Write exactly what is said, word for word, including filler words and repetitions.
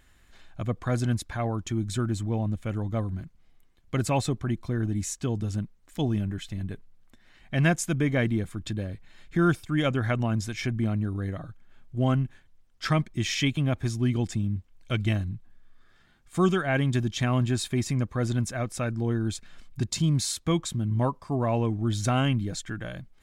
of a president's power to exert his will on the federal government. But it's also pretty clear that he still doesn't fully understand it. And that's the big idea for today. Here are three other headlines that should be on your radar. One, Trump is shaking up his legal team again. Further adding to the challenges facing the president's outside lawyers, the team's spokesman, Mark Corallo, resigned yesterday.